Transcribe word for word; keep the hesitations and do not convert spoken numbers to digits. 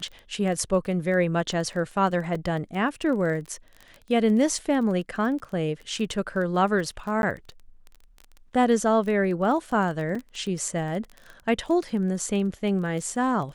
She had spoken very much as her father had done afterwards, yet in this family conclave she took her lover's part. "That is all very well, father," she said. "I told him the same thing myself.